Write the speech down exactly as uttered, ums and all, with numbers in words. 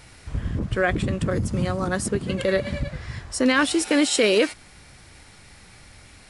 direction towards me, Alana, so we can get it. So now she's going to shave.